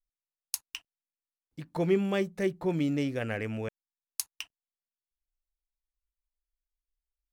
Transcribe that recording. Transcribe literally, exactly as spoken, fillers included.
ikũmi maita ikũmi nĩ igana rĩmwe.